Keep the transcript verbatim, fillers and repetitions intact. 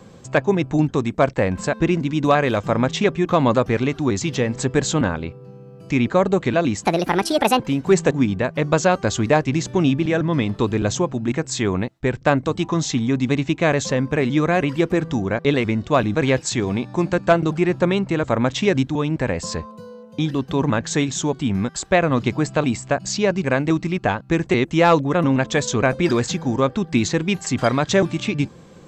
Sta come punto di partenza per individuare la farmacia più comoda per le tue esigenze personali. Ti ricordo che la lista delle farmacie presenti in questa guida è basata sui dati disponibili al momento della sua pubblicazione, pertanto ti consiglio di verificare sempre gli orari di apertura e le eventuali variazioni contattando direttamente la farmacia di tuo interesse. Il dottor Max e il suo team sperano che questa lista sia di grande utilità per te e ti augurano un accesso rapido e sicuro a tutti i servizi farmaceutici di